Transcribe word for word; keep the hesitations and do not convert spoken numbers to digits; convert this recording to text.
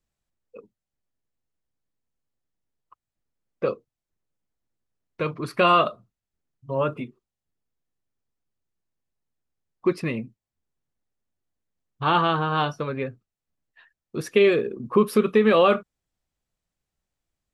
तो तब उसका बहुत ही कुछ नहीं। हाँ हाँ हाँ हाँ, समझ गया। उसके खूबसूरती में और